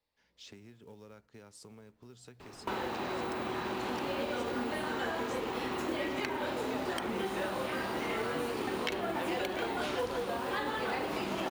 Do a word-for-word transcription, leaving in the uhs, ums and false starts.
Şehir olarak kıyaslama yapılırsa kesinlikle.